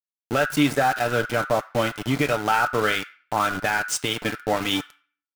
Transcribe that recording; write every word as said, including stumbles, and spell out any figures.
let's use that as a jump off point. If you could elaborate on that statement for me,